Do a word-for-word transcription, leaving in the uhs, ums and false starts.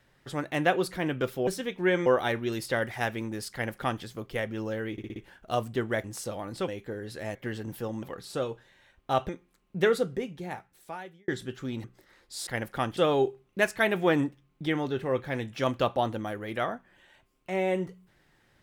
first one, and that was kind of before Pacific Rim, where I really started having this kind of conscious vocabulary of direct and so on and so makers, actors, and film. So uh, there was a big gap, five years between kind of conscious. So that's kind of when Guillermo del Toro kind of jumped up onto my radar, and